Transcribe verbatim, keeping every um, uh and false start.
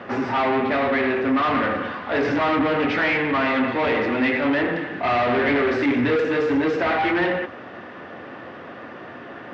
This is how we calibrated the thermometer. This is how I'm going to train my employees. When they come in, uh, they're going to receive this, this, and this document.